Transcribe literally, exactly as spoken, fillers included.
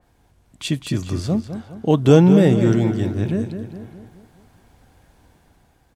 çift yıldızın o dönme yörüngeleri